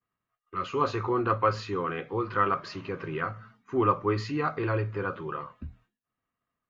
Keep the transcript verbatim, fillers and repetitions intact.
La sua seconda passione oltre alla psichiatria fu la poesia e la letteratura.